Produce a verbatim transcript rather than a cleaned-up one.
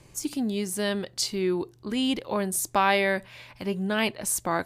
So you can use them to lead or inspire and ignite a spark